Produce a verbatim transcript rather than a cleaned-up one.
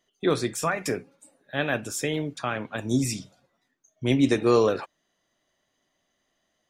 He was excited and at the same time uneasy. Maybe the girl at